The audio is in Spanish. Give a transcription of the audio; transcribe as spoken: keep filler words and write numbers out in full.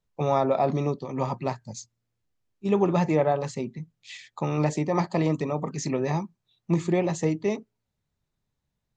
como al, al minuto, los aplastas. Y lo vuelves a tirar al aceite, con el aceite más caliente, ¿no? Porque si lo dejas muy frío el aceite,